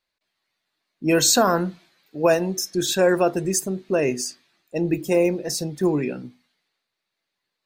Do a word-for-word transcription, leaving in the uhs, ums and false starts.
Your son went to serve at a distant place, and became a centurion.